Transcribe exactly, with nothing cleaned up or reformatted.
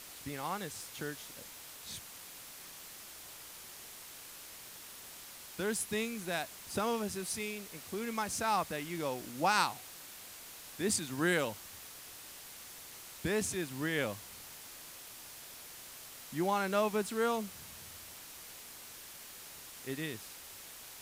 Being honest, church, there's things that some of us have seen, including myself, that you go, wow, this is real. This is real. You want to know if it's real? It is.